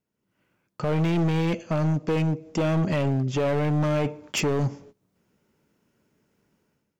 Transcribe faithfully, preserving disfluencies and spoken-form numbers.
Corrinne May, Ang Peng Tiam, and Jeremiah Chiu.